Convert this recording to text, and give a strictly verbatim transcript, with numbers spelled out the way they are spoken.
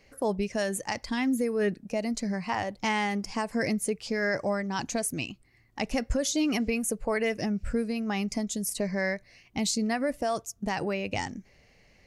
because at times they would get into her head and have her insecure or not trust me. I kept pushing and being supportive and proving my intentions to her, and she never felt that way again.